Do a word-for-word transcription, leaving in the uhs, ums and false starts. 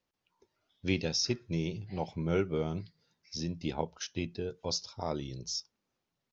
Weder Sydney noch Melbourne sind die Hauptstädte Australiens.